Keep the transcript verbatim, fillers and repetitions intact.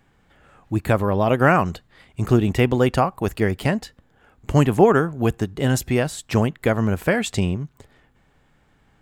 We cover a lot of ground, including Table Lay Talk with Gary Kent, Point of Order with the N S P S Joint Government Affairs team,